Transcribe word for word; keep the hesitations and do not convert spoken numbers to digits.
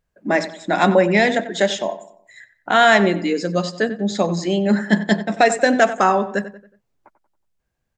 mais pro final. Amanhã já, já chove. Ai, meu Deus, eu gosto tanto de um solzinho, faz tanta falta.